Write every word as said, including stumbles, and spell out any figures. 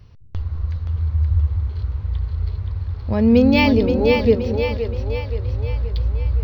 он меня любит